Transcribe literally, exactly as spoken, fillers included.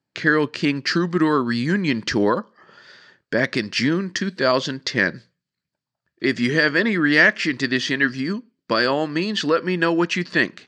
Carole King Troubadour Reunion Tour back in June two thousand ten. If you have any reaction to this interview, by all means let me know what you think.